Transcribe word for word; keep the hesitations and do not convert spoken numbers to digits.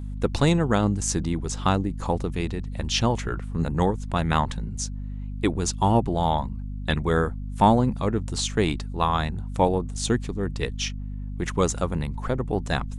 The plain around the city was highly cultivated and sheltered from the north by mountains. It was oblong, and where, falling out of the straight line, followed the circular ditch, which was of an incredible depth.